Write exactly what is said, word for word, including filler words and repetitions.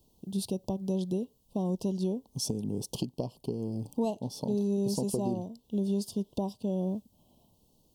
du skatepark d'H D, enfin Hôtel Dieu. C'est le street park euh, ouais, en centre, le, au centre-ville. C'est ça, ouais. Le vieux street park euh,